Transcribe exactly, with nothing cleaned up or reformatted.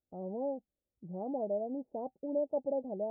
आवय, ह्या मॉडेलांनी साप उणे कपडे घाल्यात.